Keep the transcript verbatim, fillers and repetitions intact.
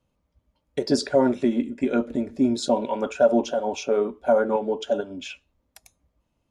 It is currently the opening theme song on the Travel Channel show Paranormal Challenge.